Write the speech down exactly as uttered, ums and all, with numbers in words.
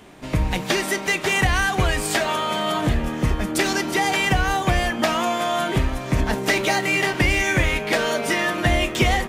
I used to think that I was strong until the day it all went wrong. I think I need a miracle to make it